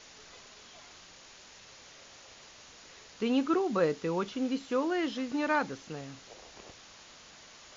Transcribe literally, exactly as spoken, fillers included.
ты не грубая ты очень веселая и жизнерадостная